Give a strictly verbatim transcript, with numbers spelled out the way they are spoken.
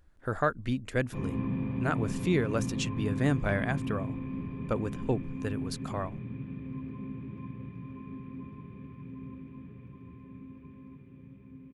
Her heart beat dreadfully, not with fear lest it should be a vampire after all, but with hope that it was Carl.